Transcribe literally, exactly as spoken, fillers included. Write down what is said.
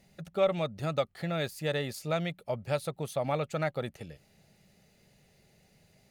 ଆମ୍ବେଦକର ମଧ୍ୟ ଦକ୍ଷିଣ ଏସିଆରେ ଇସଲାମିକ ଅଭ୍ୟାସକୁ ସମାଲୋଚନା କରିଥିଲେ ।